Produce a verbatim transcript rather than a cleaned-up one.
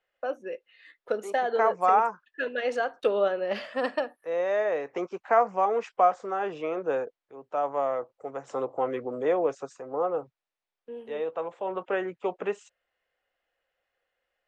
Fazer. Quando Tem você é que adolescente, cavar fica mais à toa, né. é, tem que cavar um espaço na agenda. Eu estava conversando com um amigo meu essa semana, e aí Uhum. eu estava falando pra ele que eu preciso